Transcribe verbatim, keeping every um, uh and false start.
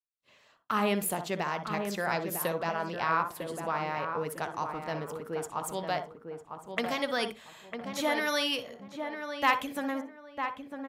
I am such a bad texter. I, I was so bad on the apps, which is why I always got off of them as quickly as possible. But I'm kind of like, generally, generally, that can sometimes, that can sometimes